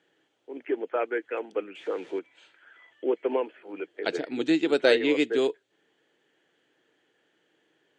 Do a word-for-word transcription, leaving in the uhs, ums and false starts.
उनके मुताबिक हम बलूचिस्तान को वो तमाम सहूलतें। अच्छा, मुझे ये बताइए कि जो